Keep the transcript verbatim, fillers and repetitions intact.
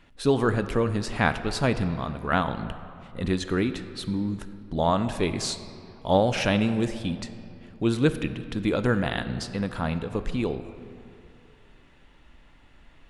Silver had thrown his hat beside him on the ground, and his great, smooth, blond face, all shining with heat, was lifted to the other man's in a kind of appeal.